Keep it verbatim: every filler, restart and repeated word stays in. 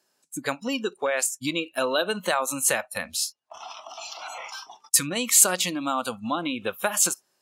To complete the quest, you need eleven thousand septims. To make such an amount of money, the fastest